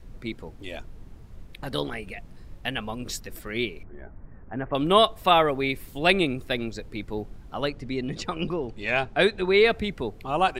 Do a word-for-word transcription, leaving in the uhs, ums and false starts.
people. Yeah. I don't like get in amongst the fray. Yeah. And if I'm not far away flinging things at people, I like to be in the jungle. Yeah. Out the way of people. I like the